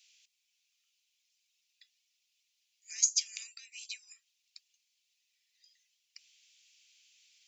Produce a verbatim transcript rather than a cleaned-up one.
Настя, много видео.